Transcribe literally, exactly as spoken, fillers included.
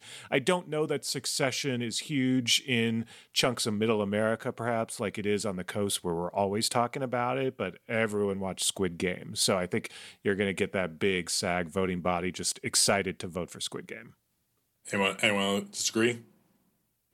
I don't know that Succession is huge in chunks of middle America, perhaps, like it is on the coast where we're always talking about it, but everyone watched Squid Game. So I think you're going to get that big SAG voting body just excited to vote for Squid Game. Anyone, anyone disagree?